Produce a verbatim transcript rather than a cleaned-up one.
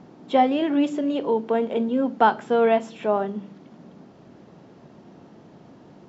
Jaleel recently opened a new Bakso restaurant.